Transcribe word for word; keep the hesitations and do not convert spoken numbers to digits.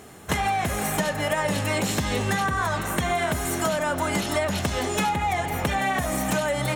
Собираю вещи, нам всем скоро будет легче. Нет, нет, строили